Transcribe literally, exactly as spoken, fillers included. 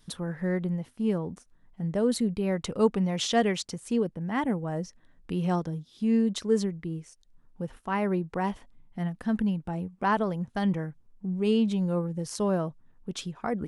were heard in the fields, and those who dared to open their shutters to see what the matter was beheld a huge lizard beast, with fiery breath and accompanied by rattling thunder, raging over the soil, which he hardly